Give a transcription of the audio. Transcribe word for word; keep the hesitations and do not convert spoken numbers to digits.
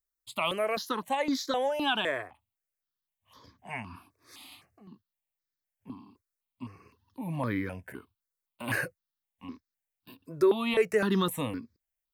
舌鳴らしたら大したもんやで。うん、うまいやんけ。どう焼いてはりますん？